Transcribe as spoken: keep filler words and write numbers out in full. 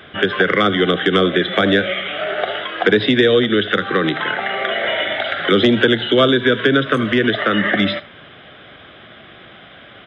Desde Radio Nacional de España, preside hoy nuestra crónica. Los intelectuales de Atenas también están tristes.